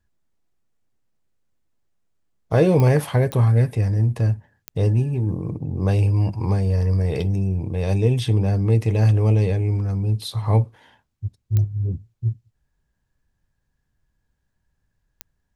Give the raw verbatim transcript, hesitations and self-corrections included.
ايوه، ما هي في حاجات وحاجات يعني انت، يعني ما يهم ما يعني ما يعني ما يقللش من أهمية الأهل ولا يقلل من أهمية الصحاب.